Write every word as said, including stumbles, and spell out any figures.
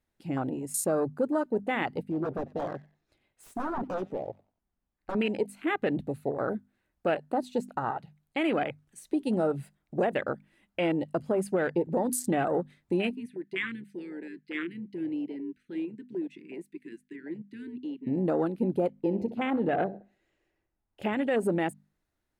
counties. So good luck with that if you live up there. Snow in April. I mean, it's happened before, but that's just odd. Anyway, speaking of weather and a place where it won't snow, the Yankees were down in Florida, down in Dunedin, playing the Blue Jays because they're in Dunedin. No one can get into Canada. Canada is a mess.